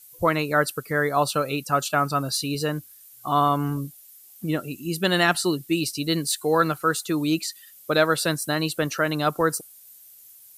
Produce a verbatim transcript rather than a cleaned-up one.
point eight yards per carry, also eight touchdowns on the season. Um, you know, he's been an absolute beast. He didn't score in the first two weeks, but ever since then, he's been trending upwards.